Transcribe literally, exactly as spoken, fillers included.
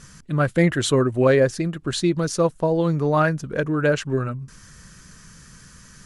In my fainter sort of way, I seem to perceive myself following the lines of Edward Ashburnham.